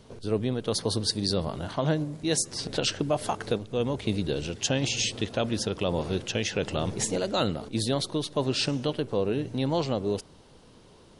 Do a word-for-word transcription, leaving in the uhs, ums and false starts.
Zrobimy to w sposób cywilizowany, ale jest też chyba faktem, gołym okiem widać, że część tych tablic reklamowych, część reklam jest nielegalna i w związku z powyższym do tej pory nie można było